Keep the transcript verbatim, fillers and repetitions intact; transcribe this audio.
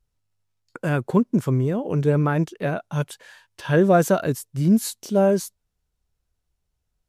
äh, Kunden von mir und der meint, er hat teilweise als Dienstleister